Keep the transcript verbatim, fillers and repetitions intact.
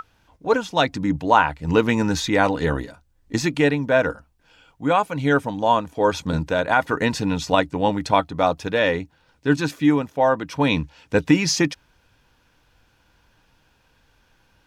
What it's like to be black and living in the Seattle area? Is it getting better? We often hear from law enforcement that after incidents like the one we talked about today, they're just few and far between, that these situations